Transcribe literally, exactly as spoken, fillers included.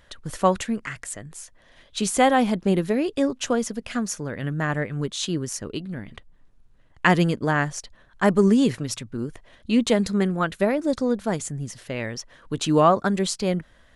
with faltering accents. She said I had made a very ill choice of a counsellor in a matter in which she was so ignorant. Adding at last, I believe, Mister Booth, you gentlemen want very little advice in these affairs, which you all understand.